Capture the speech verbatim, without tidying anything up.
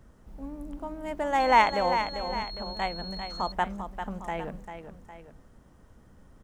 ก็ไม่เป็นไรแหละเดี๋ยวเดี๋ยวทำใจมันขอแป๊บขอแป๊บทำใจก่อน